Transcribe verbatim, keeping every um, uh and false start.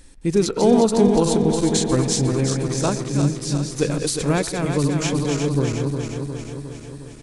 It is almost impossible to express in their exact needs the abstract evolution of the brain.